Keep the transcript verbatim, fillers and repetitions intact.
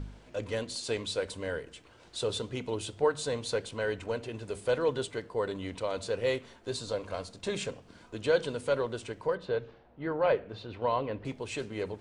against same-sex marriage. So some people who support same-sex marriage went into the federal district court in Utah and said, hey, this is unconstitutional. The judge in the federal district court said, you're right, this is wrong, and people should be able